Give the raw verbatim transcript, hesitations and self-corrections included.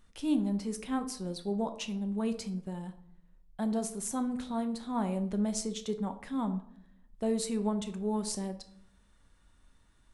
King and his councillors were watching and waiting there, and as the sun climbed high and the message did not come, those who wanted war said,